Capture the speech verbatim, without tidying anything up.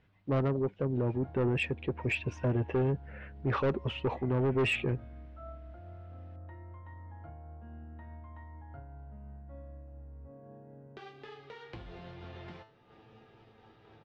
منم گفتم لابد داداشت که پشت سرته میخواد استخونامو بشکن.